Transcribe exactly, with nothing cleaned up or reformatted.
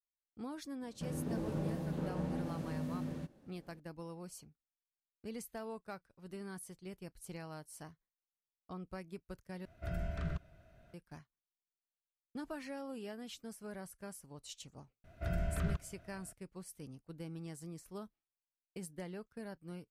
Можно начать с того дня, когда умерла моя мама. Мне тогда было восемь. Или с того, как в двенадцать лет я потеряла отца. Он погиб под колесами. Но, пожалуй, я начну свой рассказ вот с чего. С мексиканской пустыни, куда меня занесло из далекой родной